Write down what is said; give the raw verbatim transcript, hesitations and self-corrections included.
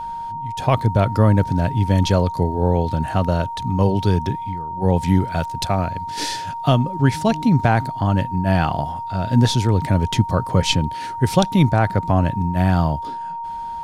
You talk about growing up in that evangelical world and how that molded your worldview at the time. Um, reflecting back on it now, uh, and this is really kind of a two-part question. Reflecting back upon it now,